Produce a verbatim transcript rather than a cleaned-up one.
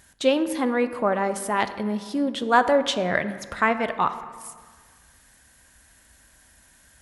James Henry Cordyce sat in a huge leather chair in his private office.